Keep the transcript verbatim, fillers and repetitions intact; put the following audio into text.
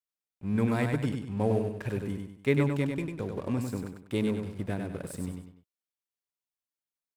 ꯅꯨꯡꯉꯥꯏꯕꯒꯤ ꯃꯑꯣꯡ ꯈꯔꯗꯤ ꯀꯦꯅꯣ ꯀꯦꯝꯄꯤꯡ ꯇꯧꯕ ꯑꯃꯁꯨꯡ ꯀꯦꯅꯣꯒꯤ ꯍꯤꯗꯥꯟꯅꯕ ꯑꯁꯤꯅꯤ꯫